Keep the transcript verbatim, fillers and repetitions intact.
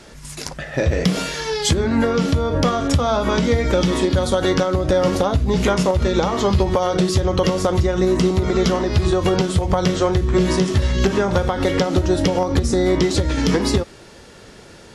Hey. Je ne veux pas travailler car je suis persuadé qu'à long terme ça nique la santé. L'argent ne tombe pas du ciel, on tendance à me dire les ennemis, mais les gens les plus heureux ne sont pas les gens les plus aisés. Je ne deviendrai pas quelqu'un d'autre juste pour encaisser des chèques, même si